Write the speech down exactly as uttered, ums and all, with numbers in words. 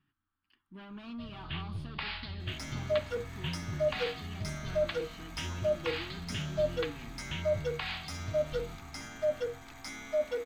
Romania also declared its total support for Croatia joining the European Union.